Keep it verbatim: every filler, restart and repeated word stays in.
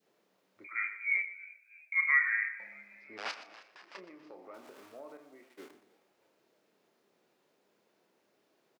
We are taking him for granted more than we should.